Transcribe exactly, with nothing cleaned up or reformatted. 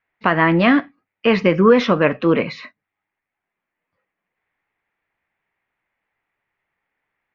L'espadanya és de dues obertures.